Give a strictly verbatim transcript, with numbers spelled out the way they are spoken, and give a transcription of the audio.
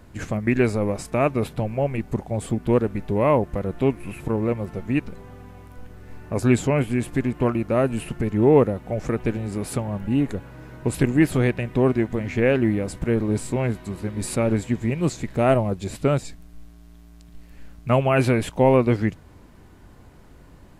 de famílias abastadas tomou-me por consultor habitual para todos os problemas da vida. As lições de espiritualidade superior, a confraternização amiga, o serviço redentor do Evangelho e as preleções dos emissários divinos ficaram à distância. Não mais a escola da virtude.